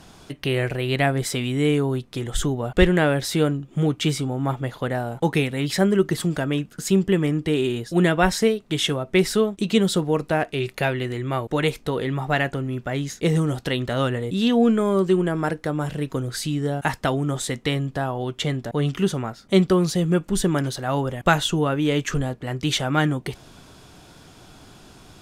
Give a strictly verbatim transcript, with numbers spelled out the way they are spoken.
que regrabe ese video y que lo suba, pero una versión muchísimo más mejorada. Ok, revisando lo que es un K-Mate, simplemente es una base que lleva peso y que no soporta el cable del mouse. Por esto el más barato en mi país es de unos treinta dólares y uno de una marca más reconocida hasta unos setenta o ochenta o incluso más. Entonces me puse manos a la obra. Pazu había hecho una plantilla a mano que